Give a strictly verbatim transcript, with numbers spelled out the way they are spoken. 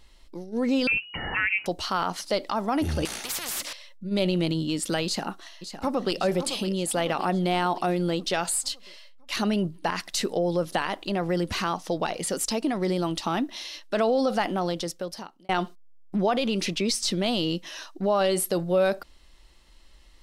really path that ironically, this is many, many years later, probably over ten years later, I'm now only just coming back to all of that in a really powerful way. So it's taken a really long time, but all of that knowledge is built up. Now, what it introduced to me was the work